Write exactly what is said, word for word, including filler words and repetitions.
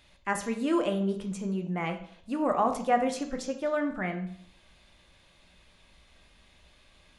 As for you, Amy, continued Meg, you are altogether too particular and prim.